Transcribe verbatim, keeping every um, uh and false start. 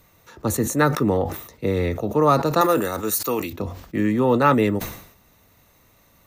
まあ、切なくも、えー、心温まるラブストーリーというような名目